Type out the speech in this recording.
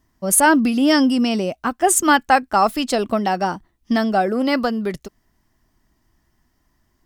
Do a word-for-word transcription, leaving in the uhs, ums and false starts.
ಹೊಸ ಬಿಳಿ ಅಂಗಿ ಮೇಲೆ ಅಕಸ್ಮಾತ್ತಾಗ್ ಕಾಫಿ ಚೆಲ್ಕೊಂಡಾಗ ನಂಗ್ ಅಳುನೇ ಬಂದ್ಬಿಡ್ತು.